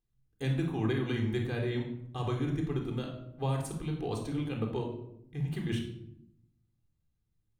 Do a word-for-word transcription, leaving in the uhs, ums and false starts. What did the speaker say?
എന്റെ കൂടെയുള്ള ഇന്ത്യക്കാരെയും അപകീർത്തിപ്പെടുത്തുന്ന വാട്സാപ്പിലെ പോസ്റ്റുകൾ കണ്ടപ്പോ എനിക്ക് വിഷ